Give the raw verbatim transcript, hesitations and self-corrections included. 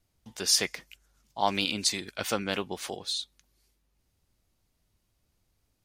the Sikh army into a formidable force.